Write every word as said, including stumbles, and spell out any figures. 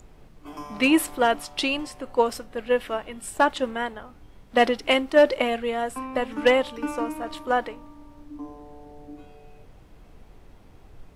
These floods changed the course of the river in such a manner that it entered areas that rarely saw such flooding.